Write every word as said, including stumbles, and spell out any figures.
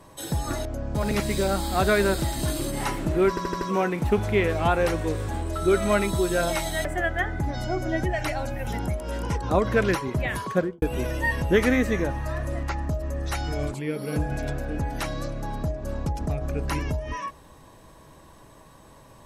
Morning Ishika, आ जाओ इधर। Good morning. छुप के आ रहे रुको। गुड मॉर्निंग पूजा। आउट कर लेती, खरीद लेती। देख रही इशिका, लिया ब्रांड आकृति।